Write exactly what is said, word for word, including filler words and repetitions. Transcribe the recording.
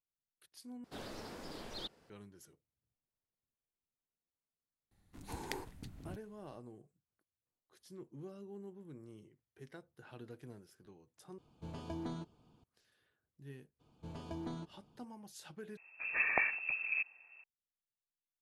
口の中があるんですよ。あれは、あの、口の上顎の部分にペタって貼るだけなんですけど、ちゃんで、貼ったまま喋れる